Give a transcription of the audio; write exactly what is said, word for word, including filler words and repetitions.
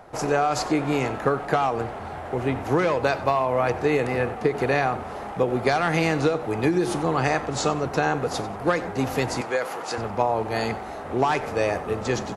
To the Husky again, Kirk Collins. Of course, he drilled that ball right there, and he had to pick it out. But we got our hands up. We knew this was going to happen some of the time, but some great defensive efforts in the ball game like that. It just